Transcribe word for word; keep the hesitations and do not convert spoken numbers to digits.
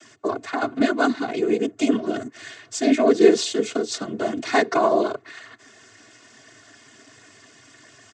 哦，它没有办法有一个定论，所以说我觉得试错成本太高了。